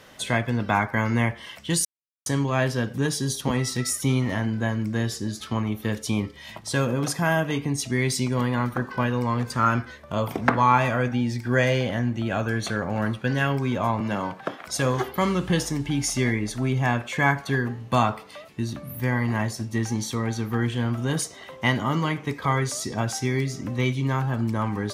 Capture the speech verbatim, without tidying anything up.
stripe in the background there, just symbolize that this is twenty sixteen and then this is twenty fifteen. So it was kind of a conspiracy going on for quite a long time of why are these gray and the others are orange, but now we all know. So from the Piston Peak series, we have Tractor Buck, who's very nice. The Disney Store is a version of this, and unlike the Cars uh, series, they do not have numbers.